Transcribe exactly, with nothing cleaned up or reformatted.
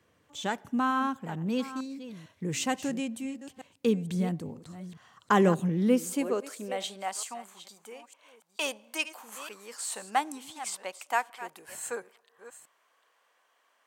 Jacquemart, la mairie, le château des Ducs et bien d'autres. Alors laissez votre imagination vous guider et découvrir ce magnifique spectacle de feu.